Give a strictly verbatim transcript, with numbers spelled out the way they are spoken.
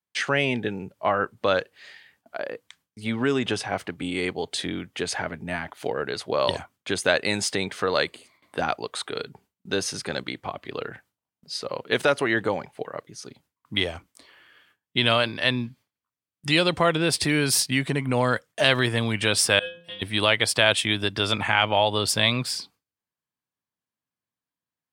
trained in art, but uh, you really just have to be able to just have a knack for it as well. Yeah. Just that instinct for like, that looks good. This is going to be popular. So if that's what you're going for, obviously. Yeah. You know, and, and the other part of this too is you can ignore everything we just said. If you like a statue that doesn't have all those things,